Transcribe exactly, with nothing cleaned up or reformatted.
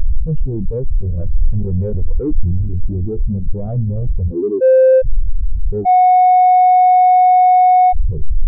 Especially both for us, and were made of oatmeal with the addition of dry milk and a little